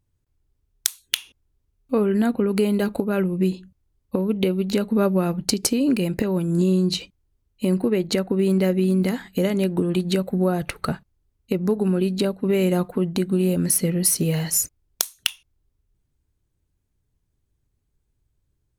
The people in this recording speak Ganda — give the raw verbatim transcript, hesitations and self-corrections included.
Olunaku lugenda kuba lubi. Obudde bujja kuba bwa butiti ng'empewo nnyingi. Enkuba ejja kubindabinda era n'eggulu lijja kubwatuka. Ebbugumu lijja kubeera ku diguli emu Celsius.